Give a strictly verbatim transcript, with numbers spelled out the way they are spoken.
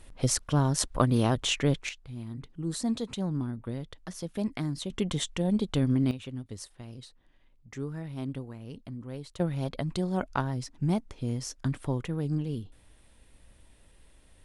His clasp on the outstretched hand loosened until Margaret, as if in answer to the stern determination of his face, drew her hand away and raised her head until her eyes met his unfalteringly.